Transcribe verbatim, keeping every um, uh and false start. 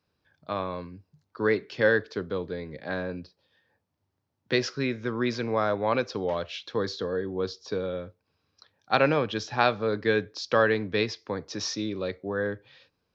um, great character building, and basically the reason why I wanted to watch Toy Story was to, I don't know, just have a good starting base point to see like where